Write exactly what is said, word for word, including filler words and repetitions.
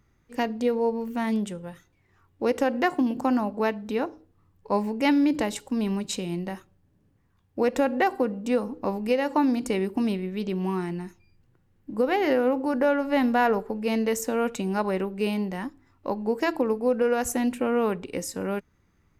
Kadde bw'obuvanjuba. Wetodde ku mukono ogwa ddyo ovuge mita kikumi mu kyenda. Wetodde ku ddyo ovugireko mita ebikumi bibiri mu ana. Goberera oluguudo oluva e Mbale okugenda e Soroti nga bwe lugenda, ogguke ku luguudo lwa Central Road e Soroti.